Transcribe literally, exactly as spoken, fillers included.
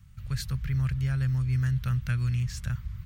questo primordiale movimento antagonista.